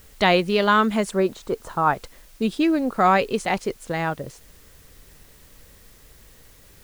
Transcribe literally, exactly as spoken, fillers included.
Day the alarm has reached its height. The hue and cry is at its loudest.